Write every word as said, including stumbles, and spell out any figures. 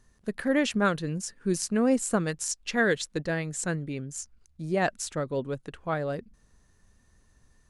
The Kurdish mountains, whose snowy summits cherished the dying sunbeams, yet struggled with the twilight.